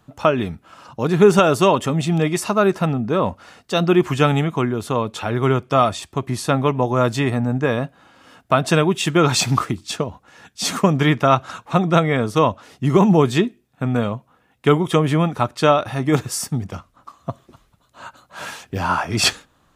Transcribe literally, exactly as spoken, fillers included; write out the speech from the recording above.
팔 님, 어제 회사에서 점심 내기 사다리 탔는데요. 짠돌이 부장님이 걸려서 잘 걸렸다 싶어 비싼 걸 먹어야지 했는데 반찬하고 집에 가신 거 있죠. 직원들이 다 황당해해서 이건 뭐지? 했네요. 결국 점심은 각자 해결했습니다. 야, 이게